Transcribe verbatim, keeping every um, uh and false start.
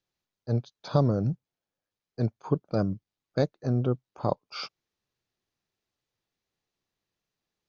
and Tammen and put them back in the pouch.